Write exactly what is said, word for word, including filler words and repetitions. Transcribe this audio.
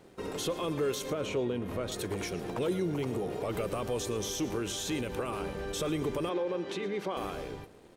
So under special investigation, ngayong linggo pagkatapos ng Super Cine Prime, sa linggo panalo ng T V five.